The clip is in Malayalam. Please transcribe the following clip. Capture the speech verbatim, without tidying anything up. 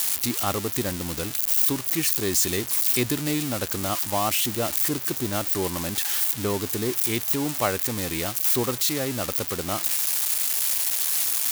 റ്റി അറുപത്തിരണ്ട് മുതൽ തുർക്കിഷ് ത്രേസിലെ എദിർനെയിൽ നടക്കുന്ന വാർഷിക കിർക്ക്പിനാർ ടൂർണമെന്റ് ലോകത്തിലെ ഏറ്റവും പഴക്കമേറിയ തുടർച്ചയായി നടത്തപ്പെടുന്ന